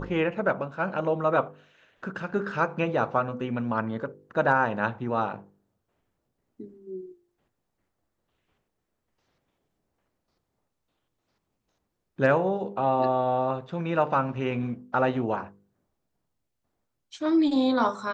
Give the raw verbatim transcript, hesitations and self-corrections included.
เคนะถ้าแบบบางครั้งอารมณ์เราแบบคึกคักคึกคักเงี้ยอยากฟังดนตรีมันๆเงี้ยก็ก็ได้นะพี่ว่าอืมแล้วเอ่อช่วงนี้เราฟังเพลงอะไรอยู่อ่ะช่วงนี้เหรอคะ